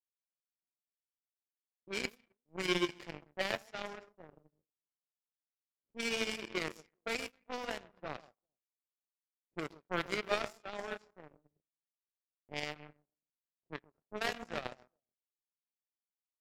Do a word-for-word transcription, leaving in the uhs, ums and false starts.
If we confess our sins, He is faithful and just to forgive us our sins and to cleanse us